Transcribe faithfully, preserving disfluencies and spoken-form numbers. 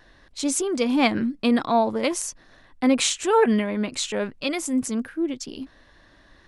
She seemed to him, in all this, an extraordinary mixture of innocence and crudity.